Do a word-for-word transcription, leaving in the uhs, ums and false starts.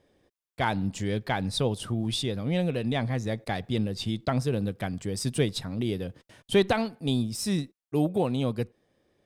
感觉感受出现，因为那个能量开始在改变了，其实当事人的感觉是最强烈的。所以当你是如果你有个